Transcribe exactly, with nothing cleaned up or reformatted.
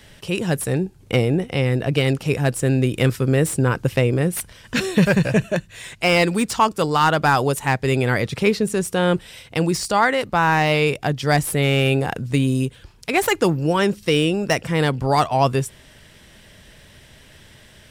Kate Hudson in, and again, Kate Hudson, the infamous, not the famous. And we talked a lot about what's happening in our education system, and we started by addressing the, I guess like the one thing that kind of brought all this